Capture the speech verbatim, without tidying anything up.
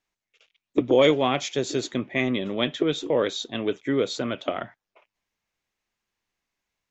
The boy watched as his companion went to his horse and withdrew a scimitar.